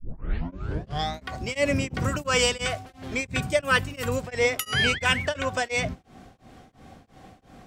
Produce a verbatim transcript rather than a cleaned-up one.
నేను మీ పురుడు పోయలే, మీ పిచ్చను వచ్చి నేను ఊపలే, మీ గంటలు ఊపలే.